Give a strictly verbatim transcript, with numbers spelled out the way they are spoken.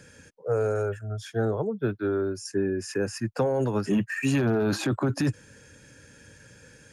Heu, je me souviens vraiment de de c'est c'est assez tendre et puis, heu, ce côté